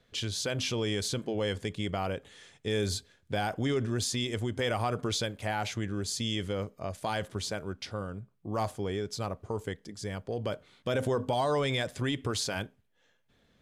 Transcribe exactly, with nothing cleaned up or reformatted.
which is essentially a simple way of thinking about it is that we would receive, if we paid one hundred percent cash, we'd receive a, a five percent return, roughly. It's not a perfect example, but, but if we're borrowing at three percent,